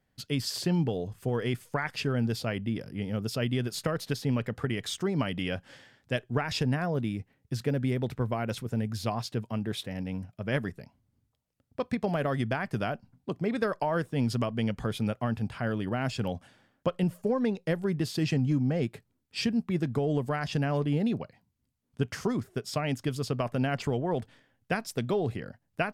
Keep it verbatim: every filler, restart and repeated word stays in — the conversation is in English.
a symbol for a fracture in this idea. You know, this idea that starts to seem like a pretty extreme idea, that rationality is going to be able to provide us with an exhaustive understanding of everything. But people might argue back to that. Look, maybe there are things about being a person that aren't entirely rational, but informing every decision you make shouldn't be the goal of rationality anyway. The truth that science gives us about the natural world, that's the goal here. That's